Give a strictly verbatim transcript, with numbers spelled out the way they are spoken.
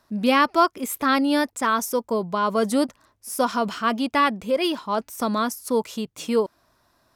व्यापक स्थानीय चासोको बावजुद सहभागिता धेरै हदसम्म सोखी थियो।